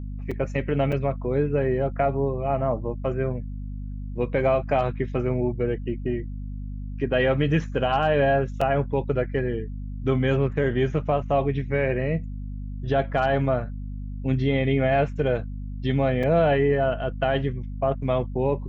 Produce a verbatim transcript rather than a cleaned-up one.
fica sempre na mesma coisa e eu acabo, ah não, vou fazer um. Vou pegar o carro aqui e fazer um Uber aqui, que, que daí eu me distraio, é, saio um pouco daquele do mesmo serviço, faço algo diferente, já cai uma, um dinheirinho extra de manhã, aí à, à tarde faço mais um pouco,